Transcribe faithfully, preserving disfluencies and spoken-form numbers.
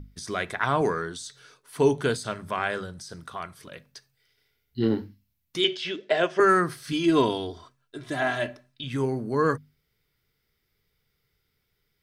like ours focus on violence and conflict. Mm. Did you ever feel that your work